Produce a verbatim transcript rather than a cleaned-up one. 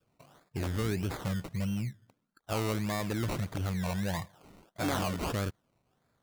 He's very different من أول ما بلشنا كل هالموضوع. أنا عم بشارك